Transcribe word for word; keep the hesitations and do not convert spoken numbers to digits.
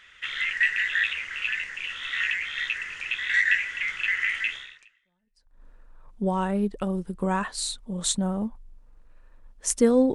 Wide o'er the grass or snow, still